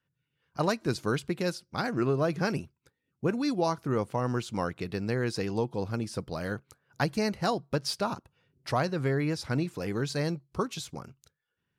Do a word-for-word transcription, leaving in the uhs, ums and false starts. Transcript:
I like this verse because I really like honey. When we walk through a farmer's market and there is a local honey supplier, I can't help but stop, try the various honey flavors, and purchase one.